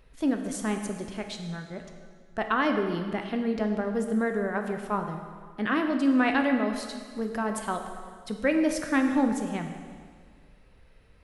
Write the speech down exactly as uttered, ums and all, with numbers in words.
Nothing of the science of detection, Margaret, but I believe that Henry Dunbar was the murderer of your father, and I will do my uttermost, with God's help, to bring this crime home to him.